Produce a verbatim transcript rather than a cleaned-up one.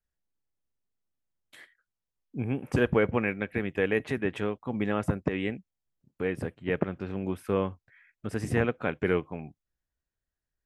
Ujú, se le puede poner una cremita de leche, de hecho combina bastante bien. Pues aquí ya de pronto es un gusto, no sé si sea local, pero como